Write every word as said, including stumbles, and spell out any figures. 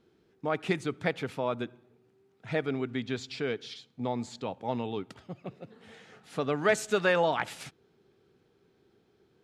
My kids are petrified that heaven would be just church non-stop, on a loop, for the rest of their life.